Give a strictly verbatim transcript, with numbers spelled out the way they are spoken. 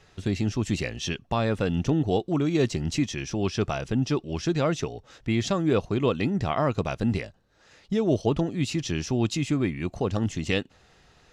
最新数据显示，八月份中国物流业景气指数是百分之五十点九，比上月回落零点二个百分点。业务活动预期指数继续位于扩张区间。